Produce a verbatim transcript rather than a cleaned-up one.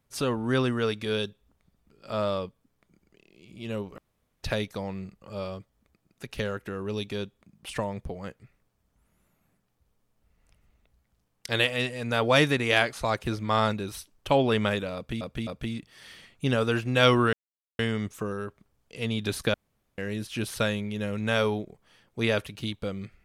It's a really, really good, uh, you know, take on uh, the character. A really good, strong point. And and, and the way that he acts like his mind is totally made up. He, he, you know, there's no room for any discussion. He's just saying, you know, no, we have to keep him